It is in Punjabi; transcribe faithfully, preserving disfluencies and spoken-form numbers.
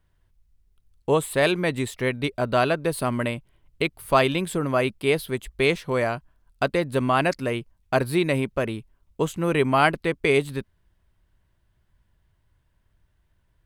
ਉਹ ਸੈਲ ਮੈਜਿਸਟ੍ਰੇਟ ਦੀ ਅਦਾਲਤ ਦੇ ਸਾਹਮਣੇ ਇੱਕ ਫਾਈਲਿੰਗ ਸੁਣਵਾਈ ਕੇਸ ਵਿੱਚ ਪੇਸ਼ ਹੋਇਆ ਅਤੇ ਜ਼ਮਾਨਤ ਲਈ ਅਰਜ਼ੀ ਨਹੀਂ ਭਰੀ, ਉਸ ਨੂੰ ਰਿਮਾਂਡ ਤੇ ਭੇਜ ਦਿੱਤਾ।